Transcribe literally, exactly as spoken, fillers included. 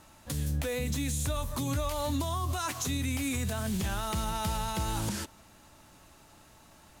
ページ速度もバッチリだな。